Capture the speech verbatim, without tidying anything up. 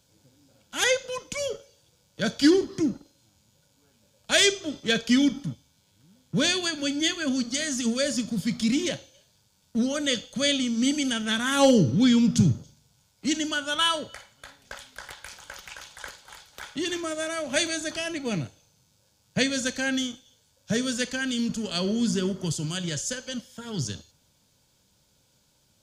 Aibu tu ya kiutu. Aibu ya kiutu. Wewe mwenyewe hujezi, huwezi kufikiria uone kweli mimi na dharau huyu mtu. Hii ni madharau. Hii ni madharau. Haiwezekani bwana. Haiwezekani. Haiwezekani mtu auze huko Somalia seven thousand